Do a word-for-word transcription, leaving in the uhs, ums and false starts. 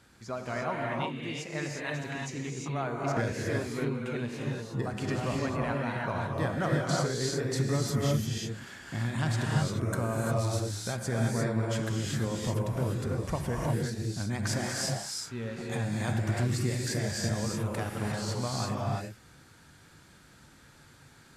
He's like going, oh man, this elephant has to continue to grow. It's going to fill the room and kill us. Yeah. Like you just pointed out that. Yeah, no, it's, it's, it's a growth machine. And it has to grow because that's the only way in which you can ensure profitability. Profit is an excess. Yeah, yeah. And you have to produce the excess in order for capital to survive.